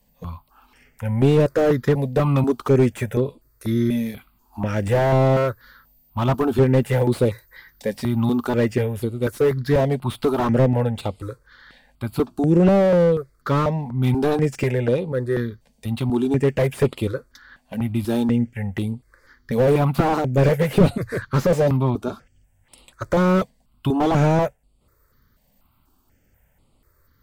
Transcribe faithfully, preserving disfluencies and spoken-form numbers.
मी आता इथे मुद्दाम नमूद करू इच्छितो की माझ्या मला पण फिरण्याची हौस आहे, त्याची नोंद करायची हौस आहे. तर त्याचं एक जे आम्ही पुस्तक रामराम म्हणून छापलं, त्याचं पूर्ण काम मेंढरानीच केलेलं आहे. म्हणजे त्यांच्या मुलीने ते टाईप सेट केलं आणि डिझायनिंग, प्रिंटिंग, तेव्हाही आमचा बऱ्यापैकी असाच अनुभव होता. आता तुम्हाला हा